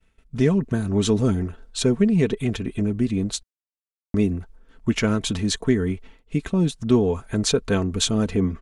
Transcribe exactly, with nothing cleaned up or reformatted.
The old man was alone, so when he had entered in obedience to in, which answered his query, he closed the door and sat down beside him.